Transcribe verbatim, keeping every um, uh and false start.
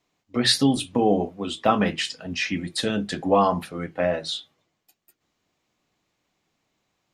"Bristol"'s bow was damaged and she returned to Guam for repairs.